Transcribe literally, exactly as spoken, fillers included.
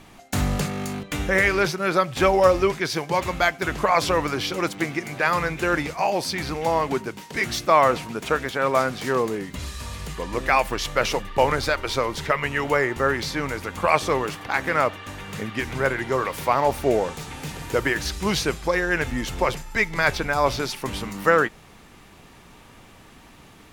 Hey, hey, listeners, I'm Joe R. Lucas, and welcome back to The Crossover, the show that's been getting down and dirty all season long with the big stars from the Turkish Airlines EuroLeague. But look out for special bonus episodes coming your way very soon as The Crossover is packing up and getting ready to go to the Final Four. There'll be exclusive player interviews plus big match analysis from some very